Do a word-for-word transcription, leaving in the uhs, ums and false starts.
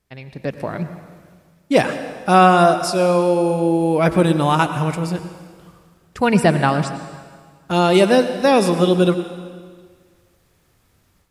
planning to bid for them? Yeah. Uh, so I put in a lot. How much was it? twenty-seven dollars. Uh, yeah, that that was a little bit of